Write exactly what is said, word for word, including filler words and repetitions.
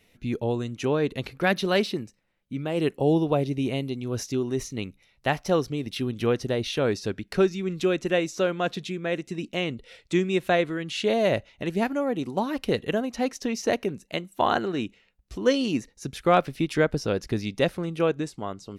Hope you all enjoyed, and congratulations! You made it all the way to the end and you are still listening. That tells me that you enjoyed today's show. So because you enjoyed today so much that you made it to the end, do me a favor and share. And if you haven't already, like it. It only takes two seconds. And finally, please subscribe for future episodes because you definitely enjoyed this one. So I'm